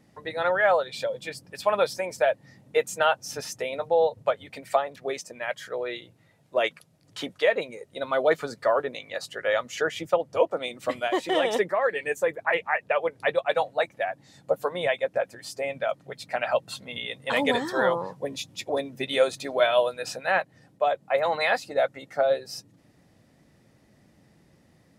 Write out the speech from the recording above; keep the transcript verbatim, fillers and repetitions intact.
from being on a reality show. It just, it's one of those things that it's not sustainable, but you can find ways to naturally like keep getting it. You know, my wife was gardening yesterday. I'm sure she felt dopamine from that. She likes to garden. It's like, I, I, that would, I don't, I don't like that. But for me, I get that through stand-up, which kind of helps me. And, and oh, I get wow. it through when, when videos do well and this and that. But I only ask you that because